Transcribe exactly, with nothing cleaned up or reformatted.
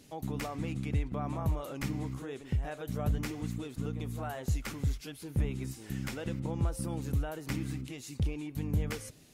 Uncle, I'll make it and buy mama a newer crib. Have her drive the newest whips, looking fly as she cruises strips in Vegas. Let her bump my songs as loud as music gets. She can't even hear us.